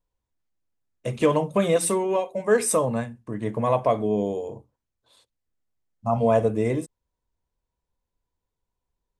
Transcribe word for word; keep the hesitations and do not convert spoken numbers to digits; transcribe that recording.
É que eu não conheço a conversão, né? Porque como ela pagou na moeda deles,